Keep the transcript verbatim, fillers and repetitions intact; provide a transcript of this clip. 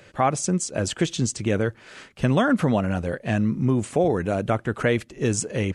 Protestants as Christians together can learn from one another and move forward. Uh, Doctor Kreeft is a